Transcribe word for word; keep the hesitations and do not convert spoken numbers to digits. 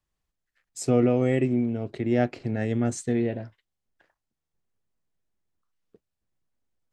Solo ver y no quería que nadie más te viera.